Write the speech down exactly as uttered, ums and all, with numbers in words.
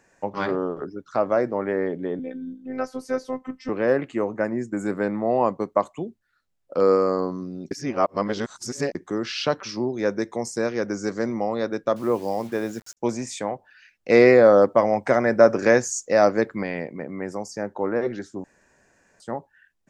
Donc, Ouais. je, je travaille dans les, les- les- une association culturelle qui organise des événements un peu partout. Euh, c'est grave, mais je sais que chaque jour, il y a des concerts, il y a des événements, il y a des tables rondes, il y a des expositions. Et euh, par mon carnet d'adresses et avec mes, mes, mes anciens collègues, j'ai souvent